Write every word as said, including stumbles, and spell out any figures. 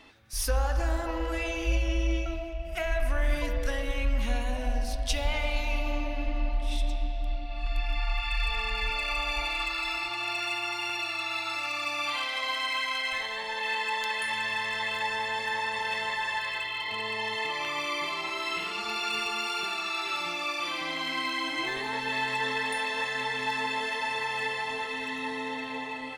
Suddenly, everything has changed.